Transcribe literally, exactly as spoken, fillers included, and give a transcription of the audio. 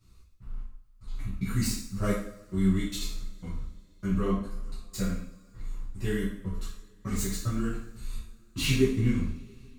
increase, right? We reached um, and broke seven. Ethereum broke twenty-six hundred. Shiba Inu